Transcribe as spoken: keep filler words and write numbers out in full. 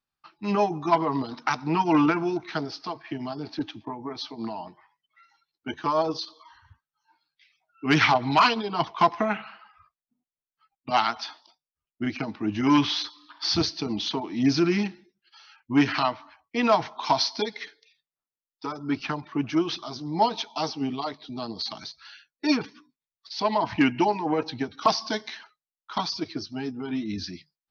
No government at no level can stop humanity to progress from now on, because we have mined enough copper that we can produce systems so easily. We have enough caustic that we can produce as much as we like to nanosize. If some of you don't know where to get caustic, caustic is made very easy.